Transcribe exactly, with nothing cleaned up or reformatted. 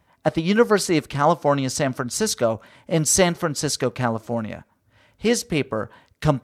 at the University of California, San Francisco in San Francisco, California. His paper,